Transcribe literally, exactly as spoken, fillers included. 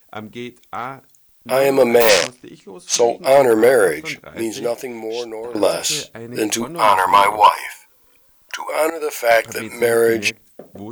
I am a man, so honor marriage means nothing more nor less than to honor my wife, to honor the fact that marriage